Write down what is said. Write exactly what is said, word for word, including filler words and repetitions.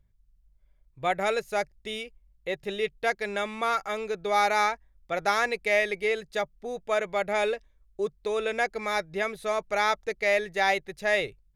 बढ़ल शक्ति एथलीटक नम्मा अङ्ग द्वारा प्रदान कयल गेल चप्पूपर बढ़ल उत्तोलनक माध्यमसँ प्राप्त कयल जाइत छै।